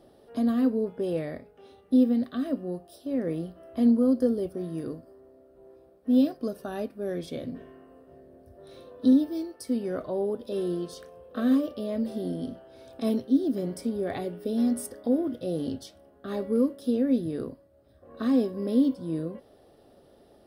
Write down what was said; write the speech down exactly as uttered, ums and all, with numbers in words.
and I will bear, even I will carry and will deliver you. The Amplified Version. Even to your old age, I am He, and even to your advanced old age, I will carry you. I have made you